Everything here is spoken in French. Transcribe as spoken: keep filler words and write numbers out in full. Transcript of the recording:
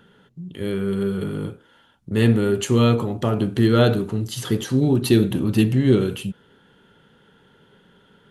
Euh, Même, euh, tu vois, quand on parle de P E A, de compte titre et tout, tu sais, au, au début, euh, tu